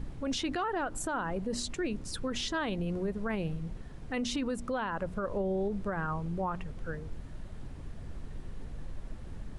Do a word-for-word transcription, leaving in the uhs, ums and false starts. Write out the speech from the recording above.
When she got outside, the streets were shining with rain, and she was glad of her old brown waterproof.